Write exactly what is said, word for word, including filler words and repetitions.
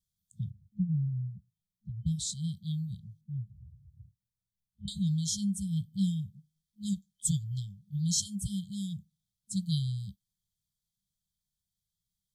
嗯，讲到十二因缘，嗯，那我们现在要要转了，我们现在要这个